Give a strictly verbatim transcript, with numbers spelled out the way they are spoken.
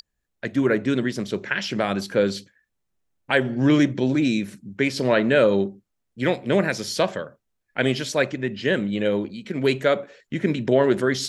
I do what I do. And the reason I'm so passionate about it is because I really believe, based on what I know, you don't, no one has to suffer. I mean, just like in the gym, you know, you can wake up, you can be born with very